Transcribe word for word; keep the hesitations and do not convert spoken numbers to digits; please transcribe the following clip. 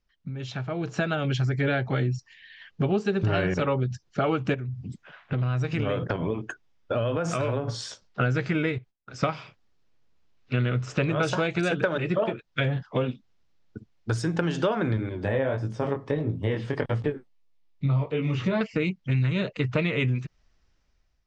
مش هفوت سنه مش هذاكرها كويس. ببص لقيت امتحانات ايوه. اتسربت في اول ترم. طب انا هذاكر اه ليه؟ طب قلت اه بس اه خلاص. انا هذاكر ليه؟ صح. يعني كنت استنيت اه بقى شويه صح، بس كده انت مش لقيت ضامن. الترم ايه قول. بس انت مش ضامن ان ده هي هتتسرب تاني، هي الفكره في كده. ما هو المشكله في ايه؟ ان هي التانيه الامتحان